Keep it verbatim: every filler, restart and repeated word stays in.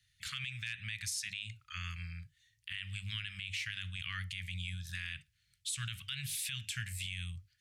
becoming that mega city, um, and we want to make sure that we are giving you that sort of unfiltered view